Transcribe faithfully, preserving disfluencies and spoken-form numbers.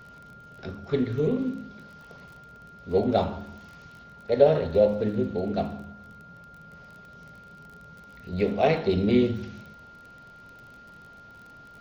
khuynh hướng ngủ ngầm. Cái đó là do khuynh hướng ngủ ngầm. Dục ái triền miên